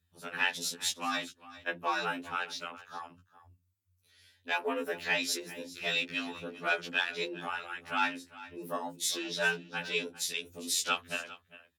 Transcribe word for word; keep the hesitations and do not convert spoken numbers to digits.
Don't forget to subscribe at byline times dot com. Now, one of the cases that Kelly Bjork wrote about in Byline Times involved Susan Mattiuzzi from Stockholm,